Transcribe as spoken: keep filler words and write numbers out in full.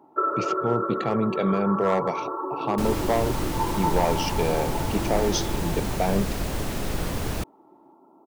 Before becoming a member of Hammerfall, he was the guitarist in the band